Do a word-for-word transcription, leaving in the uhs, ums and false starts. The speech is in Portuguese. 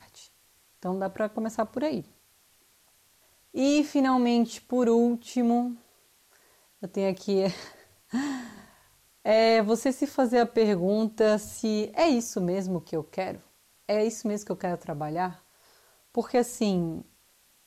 Então, dá para começar por aí. E, finalmente, por último, eu tenho aqui... É você se fazer a pergunta se é isso mesmo que eu quero? É isso mesmo que eu quero trabalhar? Porque, assim,